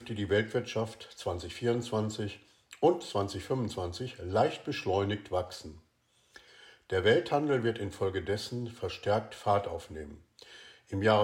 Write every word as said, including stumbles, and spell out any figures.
die die Weltwirtschaft zwanzig vierundzwanzig und zwanzig fünfundzwanzig leicht beschleunigt wachsen. Der Welthandel wird infolgedessen verstärkt Fahrt aufnehmen. Im Jahre